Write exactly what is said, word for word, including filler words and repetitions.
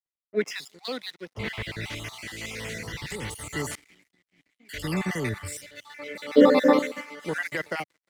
which is loaded with we're gonna get that